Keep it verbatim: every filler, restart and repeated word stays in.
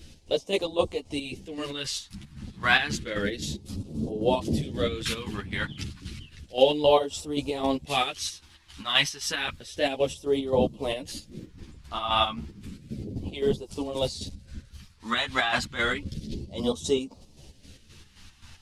Let's take a look at the thornless raspberries. We'll walk two rows over here. All in large three-gallon pots. Nice established three-year-old plants. Um, here's the thornless red raspberry, and you'll see